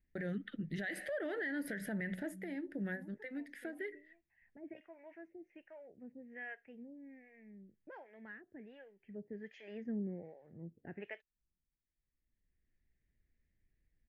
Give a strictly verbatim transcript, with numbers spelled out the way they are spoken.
Pronto, já estourou, né, nosso orçamento faz tempo, mas não Nossa, tem muito o com que fazer. certeza. Mas aí como vocês ficam, vocês já têm um, bom, no mapa ali, o que vocês utilizam no, no aplicativo